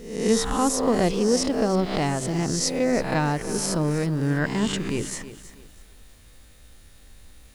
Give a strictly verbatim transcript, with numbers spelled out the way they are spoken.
It is possible that he was developed as an atmospheric god with solar and lunar attributes.